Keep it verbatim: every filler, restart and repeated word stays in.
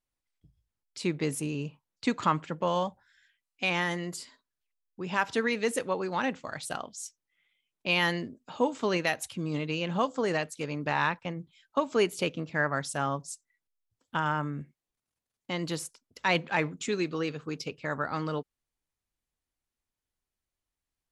too busy, too comfortable. And we have to revisit what we wanted for ourselves. And hopefully that's community, and hopefully that's giving back, and hopefully it's taking care of ourselves. Um, and just, I, I truly believe if we take care of our own little